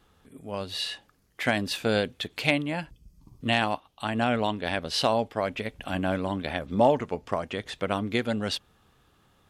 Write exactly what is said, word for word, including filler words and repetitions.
was transferred to Kenya. Now, I no longer have a sole project, I no longer have multiple projects, but I'm given responsibility